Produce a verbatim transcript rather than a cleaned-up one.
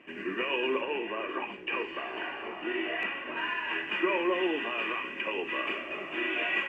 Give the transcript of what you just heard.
Roll over October. Roll over October.